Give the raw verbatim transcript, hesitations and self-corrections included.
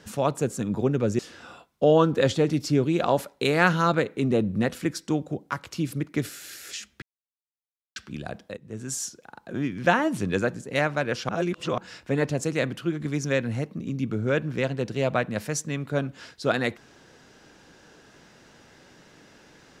fortsetzen, im Grunde basiert. Und er stellt die Theorie auf, er habe in der Netflix-Doku aktiv mitgespielt. Das ist Wahnsinn. Er sagt, er war der Charlie. Wenn er tatsächlich ein Betrüger gewesen wäre, dann hätten ihn die Behörden während der Dreharbeiten ja festnehmen können. So eine